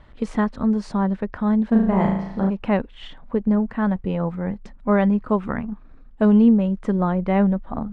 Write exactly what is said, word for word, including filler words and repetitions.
She sat on the side of a kind of a bed, like a couch, with no canopy over it, or any covering, only made to lie down upon.